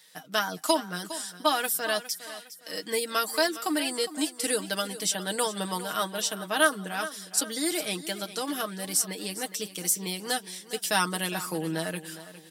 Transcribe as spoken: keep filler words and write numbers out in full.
välkommen. Bara för att eh, när man själv kommer in i ett nytt rum där man inte känner någon men många andra känner varandra, så blir det enkelt att de hamnar i sina egna klickar, i sina egna bekväma relationer.